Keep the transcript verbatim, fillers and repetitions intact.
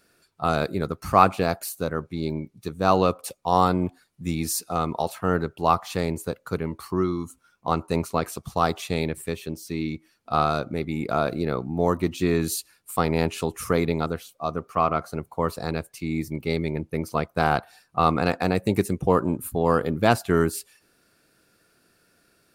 uh, you know, the projects that are being developed on these um, alternative blockchains that could improve on things like supply chain efficiency, uh, maybe, uh, you know, mortgages, financial trading, other other products, and of course, N F Ts and gaming and things like that. Um, and, and I think it's important for investors